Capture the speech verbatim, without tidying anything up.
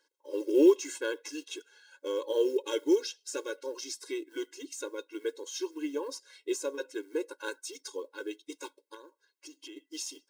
En gros, tu fais un clic euh, en haut à gauche, ça va t'enregistrer le clic, ça va te le mettre en surbrillance et ça va te le mettre un titre avec étape un, cliquez ici.